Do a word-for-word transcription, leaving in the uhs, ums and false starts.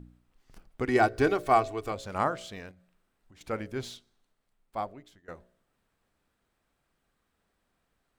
But he identifies with us in our sin. We studied this five weeks ago.